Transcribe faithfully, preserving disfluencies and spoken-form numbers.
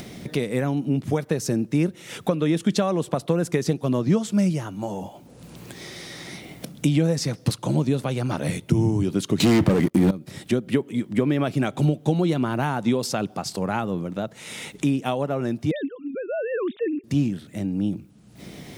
que era un, un fuerte sentir. Cuando yo escuchaba a los pastores que decían, cuando Dios me llamó, y yo decía, pues ¿cómo Dios va a llamar? Hey, tú, yo te escogí para que... Yo, yo, yo, yo me imaginaba, ¿cómo, ¿cómo llamará a Dios al pastorado, verdad? Y ahora lo entiendo, un verdadero sentir en mí.